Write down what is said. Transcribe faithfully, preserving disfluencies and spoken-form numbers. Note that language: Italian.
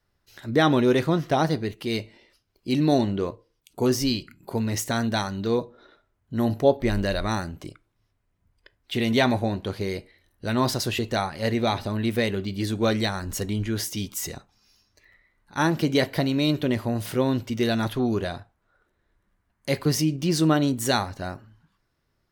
Abbiamo le ore contate perché il mondo, così come sta andando, non può più andare avanti. Ci rendiamo conto che la nostra società è arrivata a un livello di disuguaglianza, di ingiustizia, anche di accanimento nei confronti della natura. È così disumanizzata